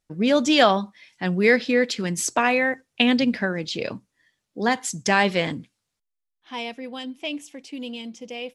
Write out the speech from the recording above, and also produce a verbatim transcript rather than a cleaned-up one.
real deal, and we're here to inspire and encourage you. Let's dive in. Hi, everyone. Thanks for tuning in today